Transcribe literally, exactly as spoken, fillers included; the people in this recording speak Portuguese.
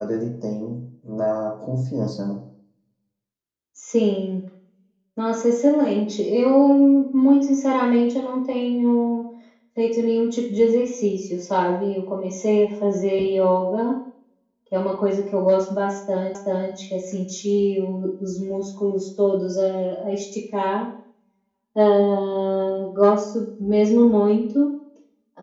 ele tem na confiança, né? Sim. Nossa, excelente. Eu, muito sinceramente, eu não tenho feito nenhum tipo de exercício, sabe? Eu comecei a fazer yoga, que é uma coisa que eu gosto bastante, que é sentir o- os músculos todos a, a esticar. Ah, gosto mesmo muito.